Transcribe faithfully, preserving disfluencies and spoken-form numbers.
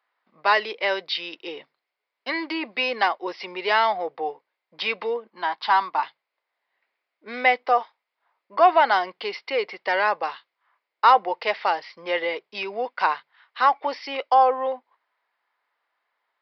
Bali L G A. Ndị bi na osimiri ahụ bụ Jibo na Chamba. Mmetọ. Gọvanọ nke steeti Taraba, Abba Kefas, nyere iwu ka ha kwụsị ọrụ